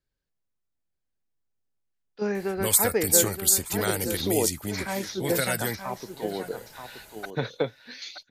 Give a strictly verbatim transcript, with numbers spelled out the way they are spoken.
对对对，台nostra北的就attenzione per 是台北 settimane, 的 per 是我 mesi, quindi 开始跟 oltre a 香港 Radio 差不多的。